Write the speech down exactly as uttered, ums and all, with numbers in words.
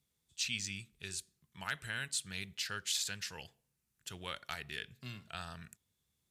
cheesy is my parents made church central to what I did. Mm. Um,